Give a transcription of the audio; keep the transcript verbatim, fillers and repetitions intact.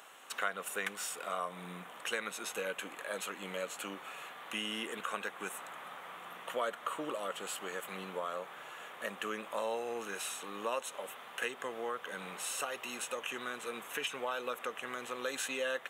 kind of things. Um, Clemens is there to answer emails, to be in contact with quite cool artists we have meanwhile, and doing all this lots of paperwork and CITES documents and Fish and Wildlife documents and LACIAC